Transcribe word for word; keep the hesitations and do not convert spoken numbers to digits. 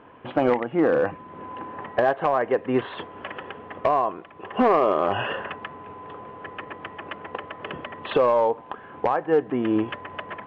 this thing over here, and that's how I get these. Um, huh. So, well, I did the